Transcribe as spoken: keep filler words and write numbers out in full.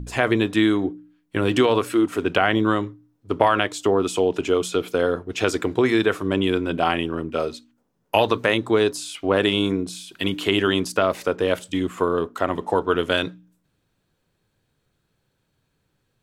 having to do, you know, they do all the food for the dining room, the bar next door, the Soul at the Joseph there, which has a completely different menu than the dining room does. All the banquets, weddings, any catering stuff that they have to do for kind of a corporate event.